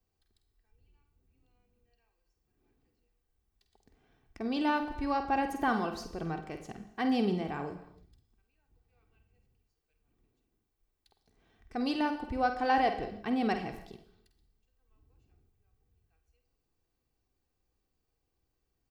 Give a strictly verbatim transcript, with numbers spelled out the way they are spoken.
Kamila kupiła paracetamol w supermarkecie, a nie minerały. Kamila kupiła kalarepy, a nie marchewki.